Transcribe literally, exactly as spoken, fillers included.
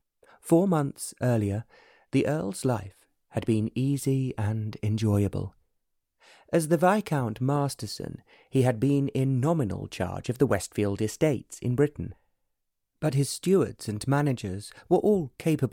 Four months earlier, the Earl's life had been easy and enjoyable. As the Viscount Masterson, he had been in nominal charge of the Westfield estates in Britain, but his stewards and managers were all capable